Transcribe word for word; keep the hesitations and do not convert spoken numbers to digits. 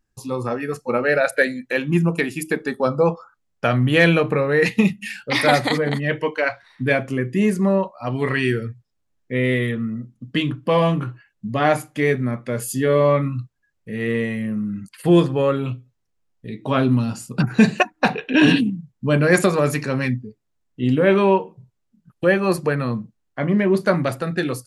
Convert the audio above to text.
los habidos por haber, hasta en el mismo que dijiste, taekwondo, también lo probé. O sea, tuve mi época de atletismo, aburrido. Eh, ping pong, básquet, natación, eh, fútbol, eh, ¿cuál más? Bueno, estos básicamente. Y luego, juegos, bueno, a mí me gustan bastante los